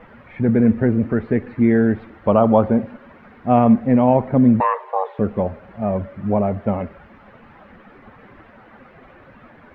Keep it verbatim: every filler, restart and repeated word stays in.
should have been in prison for six years, but I wasn't. Um, and all coming back full circle of what I've done.